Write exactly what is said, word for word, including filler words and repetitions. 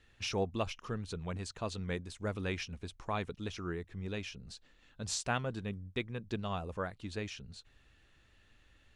Shaw blushed crimson when his cousin made this revelation of his private literary accumulations, and stammered an indignant denial of her accusations.